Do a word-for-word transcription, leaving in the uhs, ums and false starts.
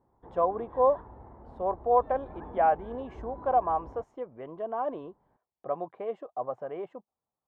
चौरिको, सोर्पोटल् इत्यादीनि शूकरमांसस्य व्यञ्जनानि प्रमुखेषु अवसरेषु